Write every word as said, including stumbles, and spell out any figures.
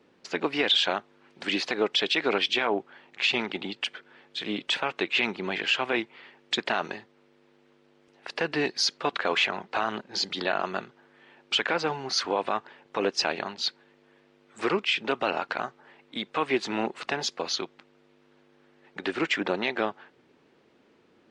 Z tego wiersza dwudziestego trzeciego rozdziału Księgi Liczb, czyli czwartej Księgi Mojżeszowej, czytamy: Wtedy spotkał się Pan z Bileamem, przekazał mu słowa, polecając: Wróć do Balaka i powiedz mu w ten sposób. Gdy wrócił do niego,